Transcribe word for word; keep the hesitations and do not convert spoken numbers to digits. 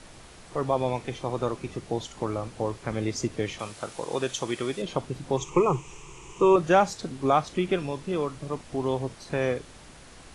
ওর বাবা মাকে সহ ধরো কিছু পোস্ট করলাম, ওর ফ্যামিলির সিচুয়েশন, তারপর ওদের ছবি টবি দিয়ে সব কিছু পোস্ট করলাম। তো জাস্ট লাস্ট উইকের মধ্যে ওর ধরো পুরো হচ্ছে